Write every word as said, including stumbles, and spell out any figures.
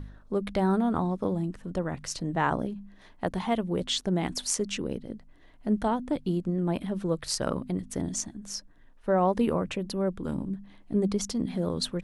looked down on all the length of the Rexton Valley, at the head of which the manse was situated, and thought that Eden might have looked so in its innocence, for all the orchards were abloom, and the distant hills were